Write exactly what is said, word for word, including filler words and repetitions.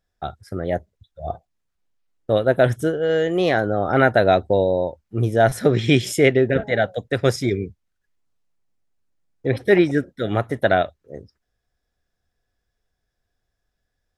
あ、そのやった人は。そう、だから普通に、あの、あなたがこう、水遊びしてるがてら取ってほしい。でも一人ずっと待ってたら、